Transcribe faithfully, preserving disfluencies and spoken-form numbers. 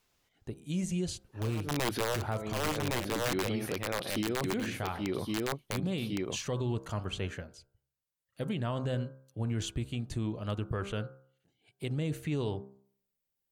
The easiest way to have conversations if you're shy, you may struggle with conversations. Every now and then, when you're speaking to another person, it may feel